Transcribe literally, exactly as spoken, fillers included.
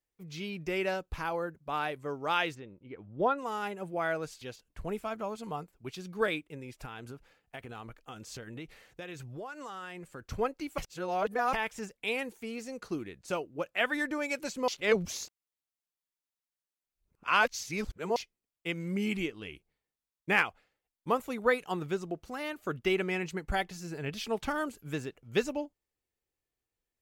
G data powered by Verizon. You get one line of wireless, just twenty-five dollars a month, which is great in these times of economic uncertainty. That is one line for twenty-five dollars, taxes and fees included. So whatever you're doing at this moment, I see immediately. Now, monthly rate on the Visible plan for data management practices and additional terms, visit Visible.